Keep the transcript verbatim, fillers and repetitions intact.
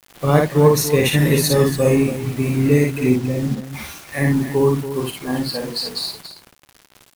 Park Road station is served by Beenleigh, Cleveland and Gold Coast line services.